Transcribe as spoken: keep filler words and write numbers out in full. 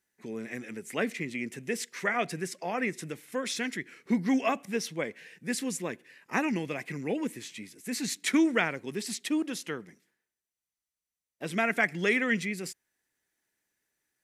And, and it's life-changing. And to this crowd, to this audience, to the first century who grew up this way, this was like, I don't know that I can roll with this Jesus. This is too radical. This is too disturbing. As a matter of fact, later in Jesus'